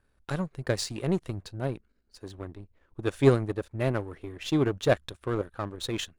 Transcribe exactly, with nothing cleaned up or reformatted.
"I don't think I see anything to-night," says Wendy, with a feeling that if Nana were here she would object to further conversation.